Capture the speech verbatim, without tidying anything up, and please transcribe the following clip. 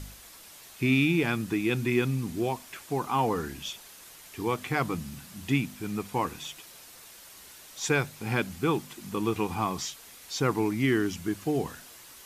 He and the Indian walked for hours to a cabin deep in the forest. Seth had built the little house several years before.